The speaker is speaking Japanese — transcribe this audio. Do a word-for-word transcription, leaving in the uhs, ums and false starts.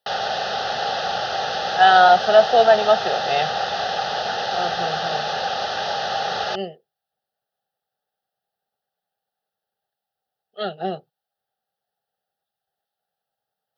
ああ、そらそうなりますよね。うん、ふんふん。うん。うんうん。